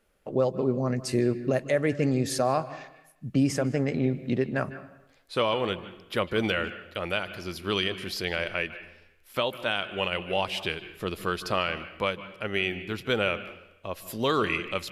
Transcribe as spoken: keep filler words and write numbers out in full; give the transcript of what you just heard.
Well, but we wanted to let everything you saw be something that you, you didn't know. So I want to jump in there on that because it's really interesting. I, I felt that when I watched it for the first time, but I mean, there's been a, a flurry of